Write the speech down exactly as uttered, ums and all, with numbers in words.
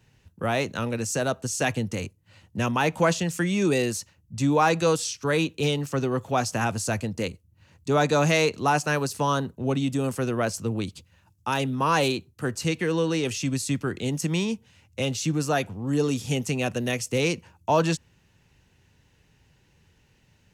right? I'm going to set up the second date. Now, my question for you is, do I go straight in for the request to have a second date? Do I go, hey, last night was fun. What are you doing for the rest of the week? I might, particularly if she was super into me and she was like really hinting at the next date, I'll just